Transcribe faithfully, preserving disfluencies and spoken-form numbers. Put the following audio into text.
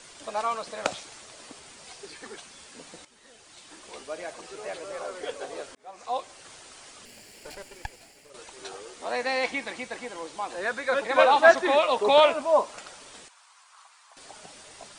To naravno strelaš. Odbari ako se tebe dela. Daj, daj, hitro, hitro, hitro, zmanj. Jebi ga, treba da omaš okol, okol.